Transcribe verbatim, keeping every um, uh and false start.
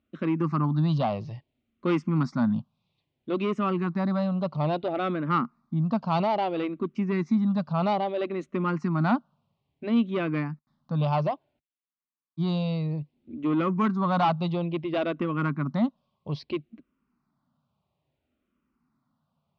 खरीदो फरोख्त भी जायज़ है, कोई इसमें मसला नहीं। लोग ये सवाल करते हैं अरे भाई उनका खाना तो हराम है। हाँ, इनका खाना हराम है, लेकिन कुछ चीज़ें ऐसी जिनका खाना हराम है लेकिन इस्तेमाल से मना नहीं किया गया। तो लिहाजा ये जो लव बर्ड्स वगैरह आते हैं जो उनकी तिजारतें वगैरह करते हैं उसकी